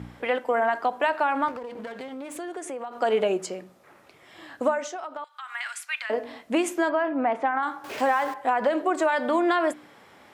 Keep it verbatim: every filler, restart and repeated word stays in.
Hospital કોરોનાના કપરા કાળમાં ગરીબ દર્દીઓની નિઃશુલ્ક સેવા કરી રહી છે। વર્ષો અગાઉ આ હોસ્પિટલ વિસનગર, મહેસાણા, થરાદ, રાધનપુર જેવા દૂરના